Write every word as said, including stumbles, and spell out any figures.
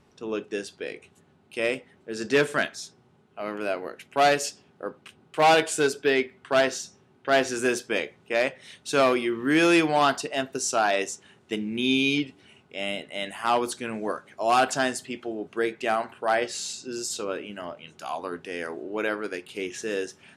to look this big. Okay, there's a difference. However that works. Price or product's this big. Price price is this big. Okay, so you really want to emphasize the need and and how it's going to work. A lot of times people will break down prices so you know in dollar a day or whatever the case is.